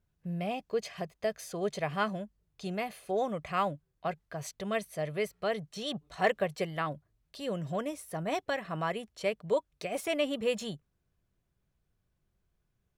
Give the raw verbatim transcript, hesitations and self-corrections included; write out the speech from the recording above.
मैं कुछ हद तक सोच रहा हूँ कि मैं फोन उठाऊँ और कस्टमर सर्विस पर जी भरकर चिल्लाऊँ कि उन्होंने समय पर हमारी चेकबुक कैसे नहीं भेजी।